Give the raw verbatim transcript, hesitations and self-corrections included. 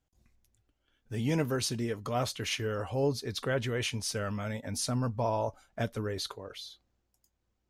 The University of Gloucestershire holds its graduation ceremony and summer ball at the racecourse.